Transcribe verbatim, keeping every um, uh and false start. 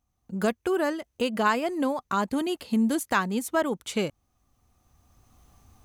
Guttural એ ગાયનનું આધુનિક હિન્દુસ્તાની સ્વરૂપ છે.